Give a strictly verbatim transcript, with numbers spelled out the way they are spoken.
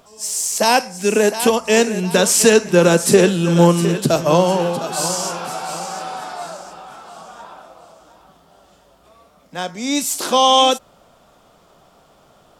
صدر تو عند سدرة المنتهی. نبیست خواد